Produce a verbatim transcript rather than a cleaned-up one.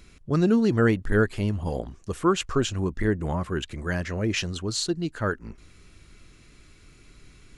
When the newly married pair came home, the first person who appeared to offer his congratulations was Sydney Carton.